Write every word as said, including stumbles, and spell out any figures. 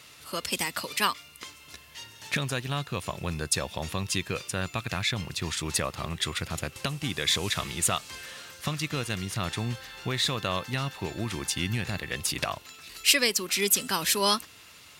和佩戴口罩。正在伊拉克访问的教皇方济各在巴格达圣母救赎教堂主持他在当地的首场弥撒。方济各在弥撒中为受到压迫、侮辱及虐待的人祈祷。世卫组织警告说，